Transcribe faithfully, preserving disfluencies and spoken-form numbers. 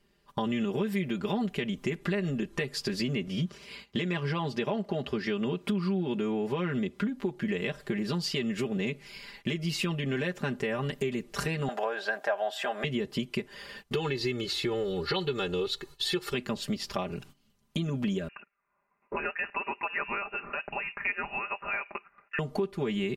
En une revue de grande qualité, pleine de textes inédits, l'émergence des rencontres journaux, toujours de haut vol mais plus populaires que les anciennes journées, l'édition d'une lettre interne et les très nombreuses interventions médiatiques, dont les émissions Jean de Manosque sur Fréquence Mistral. Inoubliable. Ont côtoyé